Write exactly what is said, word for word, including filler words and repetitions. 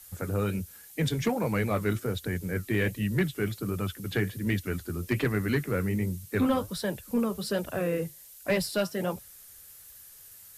fald havde en intention om at indrette velfærdsstaten, at det er de mindst velstillede, der skal betale til de mest velstillede. Det kan vel ikke være meningen? hundrede procent, hundrede procent. Og, og jeg synes også, det er enormt